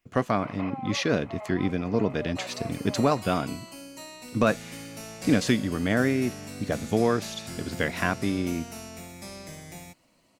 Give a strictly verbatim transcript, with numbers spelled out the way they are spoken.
profile, and you should if you're even a little bit interested in it. It's well done. But, you know, so you were married, you got divorced, it was very happy,